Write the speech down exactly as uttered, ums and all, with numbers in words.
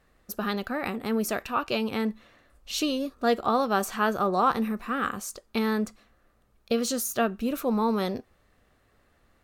behind the curtain and we start talking, and she, like all of us, has a lot in her past. And it was just a beautiful moment.